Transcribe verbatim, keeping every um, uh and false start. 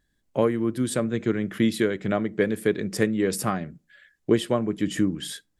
or you will do something that could increase your economic benefit in ten years' time. Which one would you choose?